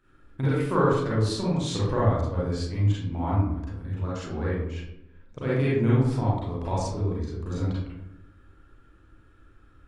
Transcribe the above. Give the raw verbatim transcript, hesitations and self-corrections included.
And at first I was so much surprised by this ancient monument of an intellectual age that I gave no thought to the possibilities it presented.